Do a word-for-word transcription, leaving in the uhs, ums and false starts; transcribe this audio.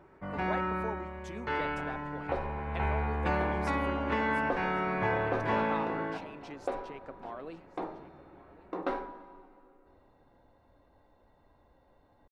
But right before we do get to that point, and it only increases for the Hopper changes to Jacob Marley.